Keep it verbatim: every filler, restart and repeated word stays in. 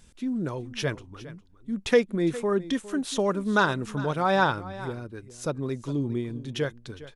Do you know, gentlemen, you take me for a different sort of man from what I am, he added, suddenly gloomy and dejected.